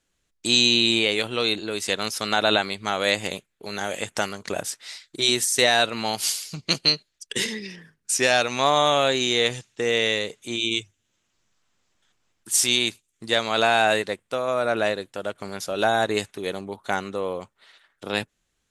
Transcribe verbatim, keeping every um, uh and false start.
y ellos lo, lo hicieron sonar a la misma vez, eh, una vez estando en clase. Y se armó. Se armó y este, y sí, llamó a la directora, la directora comenzó a hablar y estuvieron buscando